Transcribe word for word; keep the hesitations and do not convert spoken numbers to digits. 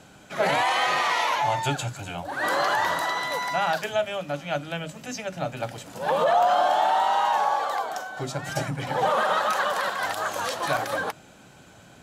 완전 착하죠. 나 아들 낳으면 나중에 아들 낳으면 손태진 같은 아들 낳고 싶어. 골치 아플 텐데. 쉽지 않을 거야.